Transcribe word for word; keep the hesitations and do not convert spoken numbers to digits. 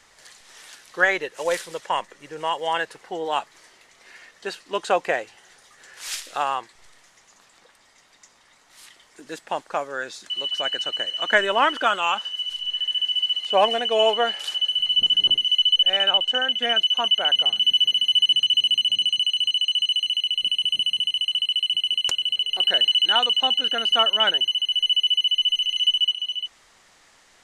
Grade it away from the pump. You do not want it to pool up. This looks okay. Um, this pump cover is looks like it's okay. Okay, the alarm's gone off. So I'm going to go over and I'll turn Jan's pump back on. Okay, now the pump is going to start running.